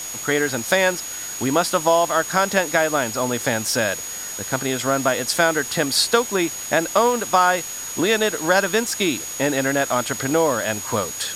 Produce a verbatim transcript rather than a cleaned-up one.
creators and fans. We must evolve our content guidelines, OnlyFans said. The company is run by its founder, Tim Stokely, and owned by Leonid Radovinsky, an internet entrepreneur, end quote.